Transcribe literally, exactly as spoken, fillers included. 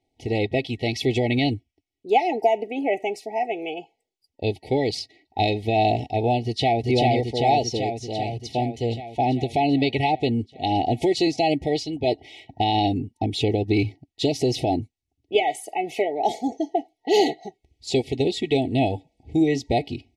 today. Becky, thanks for joining in. Yeah, I'm glad to be here. Thanks for having me. Of course. I've uh, I wanted to chat with you on here for a while, so it's, uh, it's fun to fun to finally make it happen. Uh, unfortunately, it's not in person, but um, I'm sure it'll be just as fun. Yes, I'm sure it will. So for those who don't know, who is Becky?